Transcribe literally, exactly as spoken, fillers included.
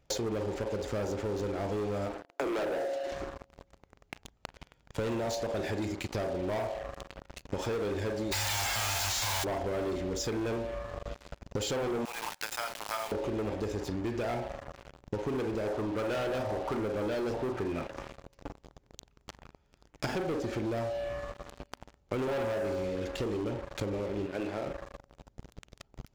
ورسوله فقد فاز فوزا عظيما. أما بعد، فإن أصدق الحديث كتاب الله، وخير الهدي صلى الله عليه وسلم، وشر الأمور محدثاتها، وكل محدثة بدعة، وكل بدعة ضلالة، وكل ضلالة في النار. أحبتي في الله، عنوان هذه الكلمة كما أعلن عنها